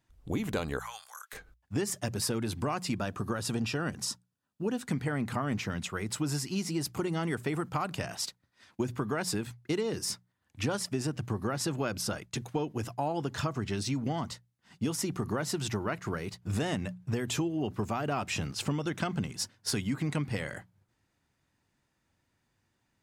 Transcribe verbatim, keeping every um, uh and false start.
We've done your homework. This episode is brought to you by Progressive Insurance. What if comparing car insurance rates was as easy as putting on your favorite podcast? With Progressive, it is. Just visit the Progressive website to quote with all the coverages you want. You'll see Progressive's direct rate, then their tool will provide options from other companies so you can compare.